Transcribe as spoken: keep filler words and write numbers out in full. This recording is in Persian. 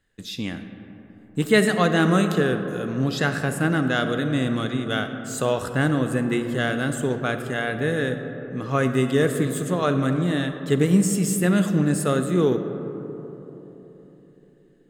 چی هن؟ یکی از این آدمایی که مشخصاً هم درباره معماری و ساختن و زندگی کردن صحبت کرده هایدگر، فیلسوف آلمانیه که به این سیستم خونه‌سازی و